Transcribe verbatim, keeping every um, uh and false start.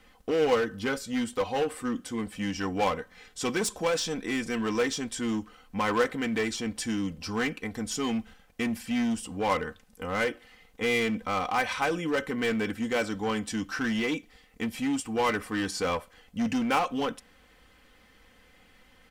or just use the whole fruit to infuse your water? So this question is in relation to my recommendation to drink and consume infused water. All right. And uh, I highly recommend that if you guys are going to create infused water for yourself, you do not want